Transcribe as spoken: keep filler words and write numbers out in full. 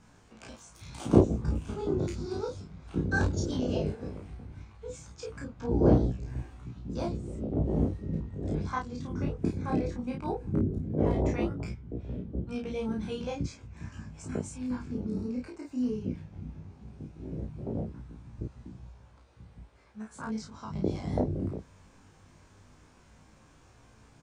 Queenie, aren't you? You're such a good boy. Yes? Have a little drink, have a little nibble, have a drink, nibbling on hay ledge. Isn't that so lovely, Minnie? Look at the view. And that's our little hut in here.